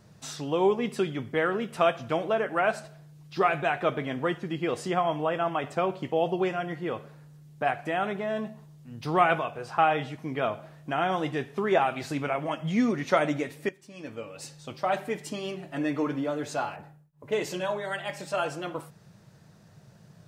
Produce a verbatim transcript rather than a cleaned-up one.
Slowly till you barely touch. Don't let it rest. Drive back up again, right through the heel. See how I'm light on my toe? Keep all the weight on your heel. Back down again. Drive up as high as you can go. Now I only did three obviously, but I want you to try to get fifteen of those. So try fifteen and then go to the other side. Okay, so now we are on exercise number four.